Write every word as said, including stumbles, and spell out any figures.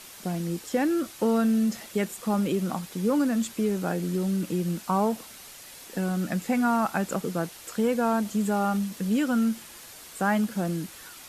zwei Mädchen. Und jetzt kommen eben auch die Jungen ins Spiel, weil die Jungen eben auch ähm, Empfänger als auch Überträger dieser Viren sein können.